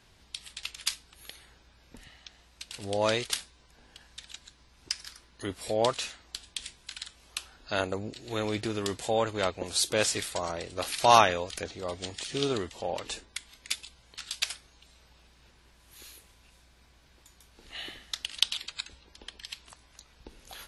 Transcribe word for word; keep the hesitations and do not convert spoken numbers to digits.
void report, and when we do the report, we are going to specify the file that you are going to do the report.